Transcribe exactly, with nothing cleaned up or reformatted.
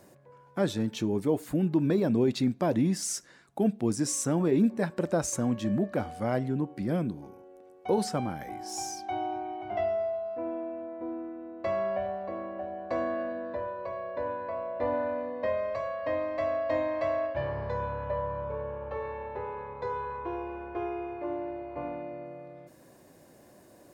A gente ouve ao fundo Meia-Noite em Paris, composição e interpretação de Mu Carvalho no piano. Ouça mais.